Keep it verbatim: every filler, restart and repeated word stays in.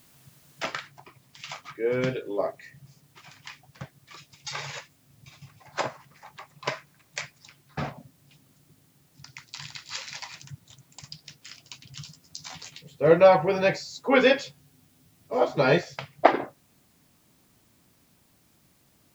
Good luck. We're starting off with an exquisite. Oh, that's nice.